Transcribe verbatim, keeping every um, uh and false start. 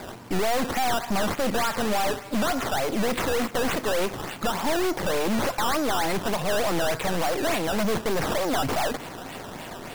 low-tech, mostly black and white website, which is basically the homepage online for the whole American right wing. I mean, it's been the same website